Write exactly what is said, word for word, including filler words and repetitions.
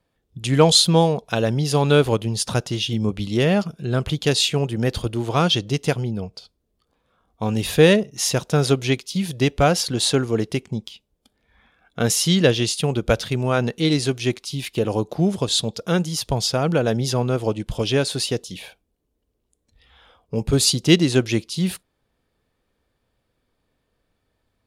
Du lancement à la mise en œuvre d'une stratégie immobilière, l'implication du maître d'ouvrage est déterminante. En effet, certains objectifs dépassent le seul volet technique. Ainsi, la gestion de patrimoine et les objectifs qu'elle recouvre sont indispensables à la mise en œuvre du projet associatif. On peut citer des objectifs